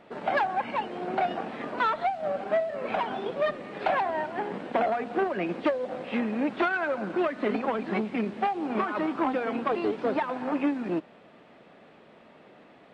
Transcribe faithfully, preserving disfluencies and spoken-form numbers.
係你阿空歡喜一場，代夫人作主張，該死愛情全風，該死個樣有緣。